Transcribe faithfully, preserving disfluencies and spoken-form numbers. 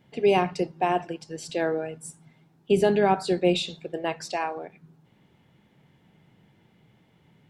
reacted badly to the steroids. He's under observation for the next hour.